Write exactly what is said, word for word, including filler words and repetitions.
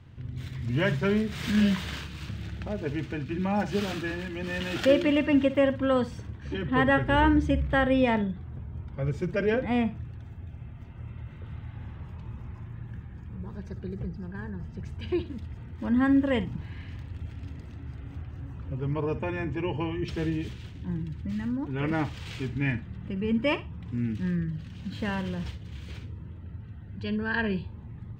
Biyak tabii. Hmm. Ada Philippine mahasir ande menene. Di Philippine Kitir Plus. Ada kam sita rial. Ada sita rial? Eh. Bakit sa Philippines magkano? sixteen. one hundred. هذا مرة ثانية أنت روحوا اشتري. امم ننمو؟ لا لا اثنين. تبي أنت؟ امم إن شاء الله. جنواري.